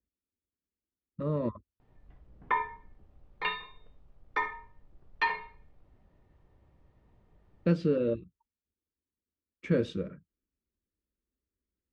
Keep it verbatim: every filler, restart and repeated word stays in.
哦，但是确实，